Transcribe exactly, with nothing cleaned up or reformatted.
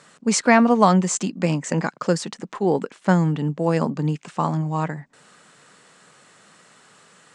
We scrambled along the steep banks and got closer to the pool that foamed and boiled beneath the falling water.